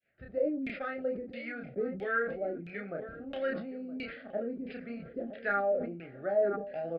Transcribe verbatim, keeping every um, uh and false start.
Today we finally get to use big words like pneumatology, and we get to be decked out in red all